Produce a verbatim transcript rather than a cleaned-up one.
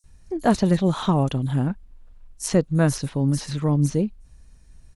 "Isn't that a little hard on her?" said merciful Missus Romsey.